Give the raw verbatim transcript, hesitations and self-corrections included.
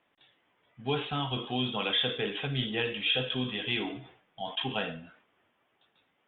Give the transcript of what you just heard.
Boissin repose dans la chapelle familiale du château des Réaux, en Touraine.